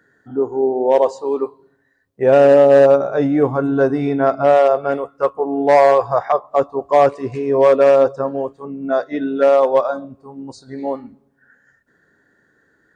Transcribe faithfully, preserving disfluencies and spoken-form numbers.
عبده ورسوله يا أيها الذين آمنوا اتقوا الله حق تقاته ولا تموتن إلا وأنتم مسلمون